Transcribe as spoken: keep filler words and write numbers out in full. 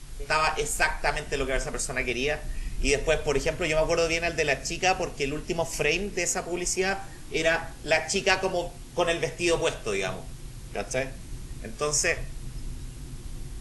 estaba exactamente lo que esa persona quería. Y después, por ejemplo, yo me acuerdo bien el de la chica, porque el último frame de esa publicidad era la chica como con el vestido puesto, digamos, ¿cachai? Entonces